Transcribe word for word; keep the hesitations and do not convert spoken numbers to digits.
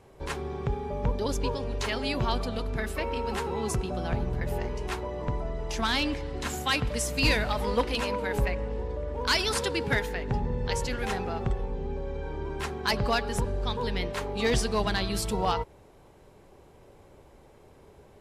Those people who tell you how to look perfect, even those people are imperfect. Trying to fight this fear of looking imperfect. I used to be perfect. I still remember. I got this compliment years ago when I used to walk.